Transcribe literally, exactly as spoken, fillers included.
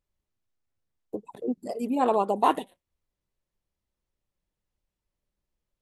وبعدين تقلبيه على بعض بعد.